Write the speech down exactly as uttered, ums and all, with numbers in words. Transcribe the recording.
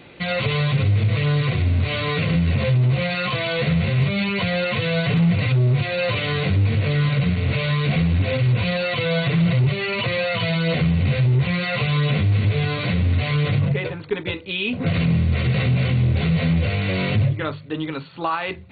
Okay, then it's going to be an E. You're gonna, then you're going to slide